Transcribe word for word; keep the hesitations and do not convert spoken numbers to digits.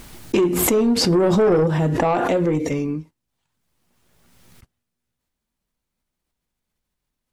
It seems Rahul had thought everything.